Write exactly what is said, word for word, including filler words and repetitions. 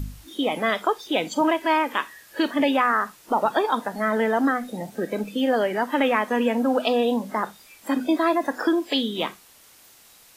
เขียนน่ะก็เขียนช่วงแรกๆอ่ะคือภรรยาบอกว่าเอ้ยออกจากงานเลยแล้วมาเขียนหนังสือเต็มที่เลยแล้วภรรยาจะเลี้ยงดูเองแบบจำไม่ได้น่าจะครึ่งปีอ่ะ